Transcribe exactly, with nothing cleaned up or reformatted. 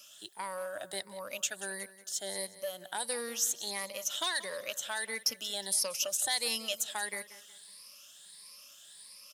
are a bit more introverted than others, and it's harder. It's harder to be in a social setting. It's harder